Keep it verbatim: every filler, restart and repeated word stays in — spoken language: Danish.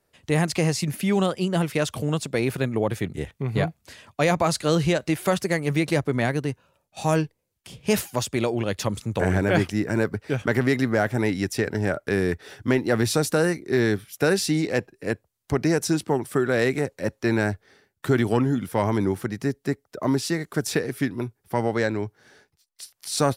Det er, at han skal have sine fire hundrede og enoghalvfjerds kroner tilbage for den lortefilm. Yeah. Mm-hmm. Ja. Og jeg har bare skrevet her, det er første gang, jeg virkelig har bemærket det. Hold kæft, hvor spiller Ulrik Thomsen dårligt. Ja, han er virkelig, han er, ja. Man kan virkelig mærke, at han er irriterende her. Øh, men jeg vil så stadig, øh, stadig sige, at, at på det her tidspunkt føler jeg ikke, at den er kørt i rundhyl for ham endnu. Fordi det, det, om et cirka kvarter i filmen, fra hvor vi er nu, så